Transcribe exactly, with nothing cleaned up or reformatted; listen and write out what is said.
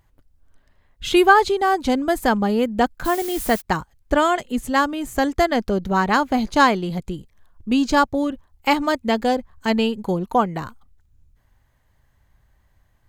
શિવાજીના જન્મ સમયે દખ્ખણની સત્તા ત્રણ ઇસ્લામી સલ્તનતો દ્વારા વહેંચાયેલી હતી, બીજાપુર, અહમદનગર અને ગોલકોંડા.